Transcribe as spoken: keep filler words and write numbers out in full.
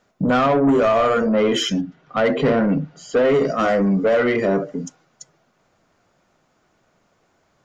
Now we are a nation. I can say I'm very happy.